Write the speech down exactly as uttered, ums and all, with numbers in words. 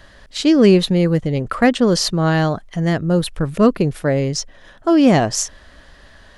She leaves me with an incredulous smile and that most provoking phrase, "Oh yes."